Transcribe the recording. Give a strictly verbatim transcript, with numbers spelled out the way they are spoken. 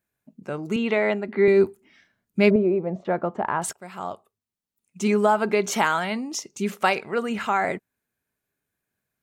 the leader in the group. Maybe you even struggle to ask for help. Do you love a good challenge? Do you fight really hard?